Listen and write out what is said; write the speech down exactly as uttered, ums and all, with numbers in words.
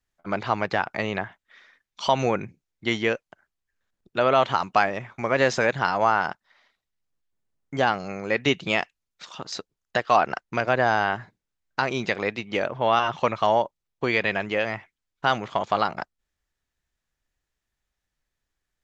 มันทำมาจากไอ้นี่นะข้อมูลเยอะๆแล้วเวลาเราถามไปมันก็จะเสิร์ชหาว่าอย่าง Reddit เงี้ยแต่ก่อนอ่ะมันก็จะอ้างอิงจาก Reddit เยอะเพราะว่าคนเขาคุยกันในนั้นเยอะไงถ้าหมุดของฝรั่งอ่ะ